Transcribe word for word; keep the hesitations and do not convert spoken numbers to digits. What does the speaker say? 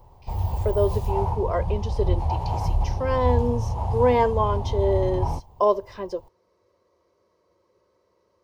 For those of you who are interested in D T C trends, brand launches, all the kinds of